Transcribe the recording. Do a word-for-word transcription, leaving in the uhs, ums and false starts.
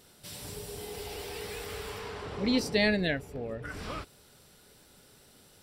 What are you standing there for?